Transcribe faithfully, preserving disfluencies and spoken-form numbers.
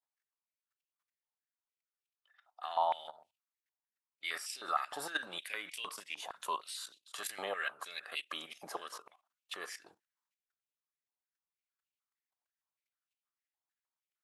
哦，也是啦，就是你可以做自己想做的事，就是没有人真的可以逼你做什么，确实。